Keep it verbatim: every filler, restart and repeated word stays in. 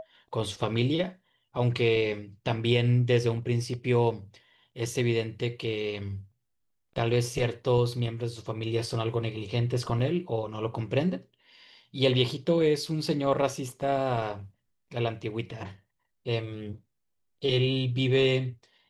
con su familia, aunque también desde un principio es evidente que tal vez ciertos miembros de su familia son algo negligentes con él o no lo comprenden. Y el viejito es un señor racista a la antigüita. Em, Él vive